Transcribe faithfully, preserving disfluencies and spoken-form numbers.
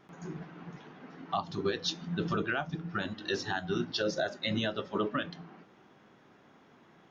After which, the photographic print is handled just as any other photo print.